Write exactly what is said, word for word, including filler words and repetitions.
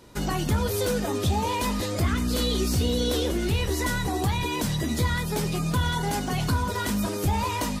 By those who don't care, lucky is he who lives unaware, who doesn't get bothered by all that's unfair.